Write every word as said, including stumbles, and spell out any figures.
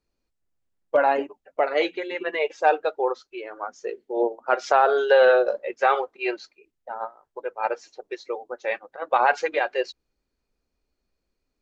पढ़ाई पढ़ाई के लिए मैंने एक साल का कोर्स किया है वहां से। वो हर साल एग्जाम होती है उसकी, जहाँ पूरे भारत से छब्बीस लोगों का चयन होता है, बाहर से भी आते हैं।